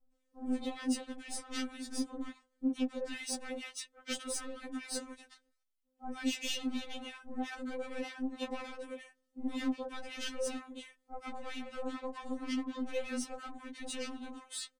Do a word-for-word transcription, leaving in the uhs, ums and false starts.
Внимательно прислушивайся за собой, не пытаясь понять, что со мной происходит. Ощущения меня, мягко говоря, не порадовали. Я был подвешен за руки, а к моим ногам, похоже, был привязан какой-то тяжелый груз.